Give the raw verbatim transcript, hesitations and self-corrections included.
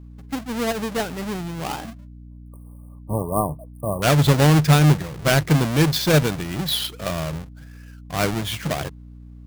people who really don't know who you are. Oh, wow. Uh, that was a long time ago. Back in the mid seventies, um, I was driving.